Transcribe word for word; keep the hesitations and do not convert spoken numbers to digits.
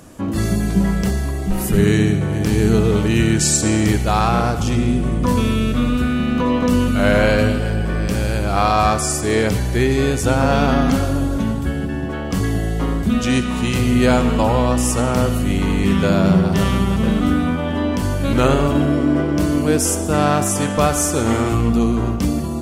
Felicidade é a certeza de que a nossa vida não está se passando